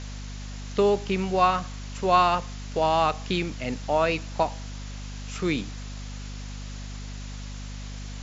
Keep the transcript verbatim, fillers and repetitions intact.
So Kim Hwa, Chua Phua Kim and Ooi Kok Chuen.